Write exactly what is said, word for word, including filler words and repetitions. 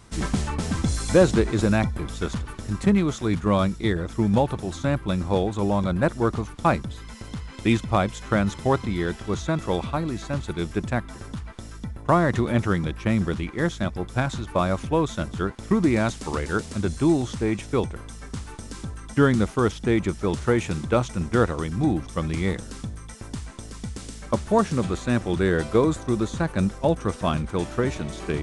VESDA is an active system, continuously drawing air through multiple sampling holes along a network of pipes. These pipes transport the air to a central, highly sensitive detector. Prior to entering the chamber, the air sample passes by a flow sensor through the aspirator and a dual-stage filter. During the first stage of filtration, dust and dirt are removed from the air. A portion of the sampled air goes through the second ultrafine filtration stage,